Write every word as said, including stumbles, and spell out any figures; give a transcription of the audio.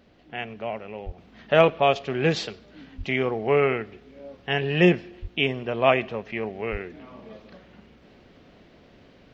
and God alone. Help us to listen to your word and live in the light of your word.